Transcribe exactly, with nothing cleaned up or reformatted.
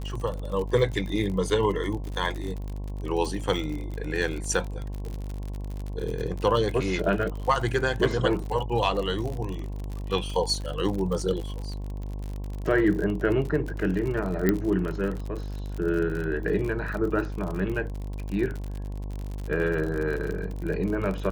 شوف انا أنا قلت لك الايه المزايا والعيوب بتاع الايه الوظيفه ال- اللي هي الثابته. آه، انت رايك بص ايه؟ انا وبعد كده بص هكلمك أنا برضو على العيوب وال- للخاص، يعني العيوب والمزايا للخاص. طيب انت ممكن تكلمني على العيوب والمزايا الخاص، آه، لان انا حابب اسمع منك كتير، آه، لان انا بصراحة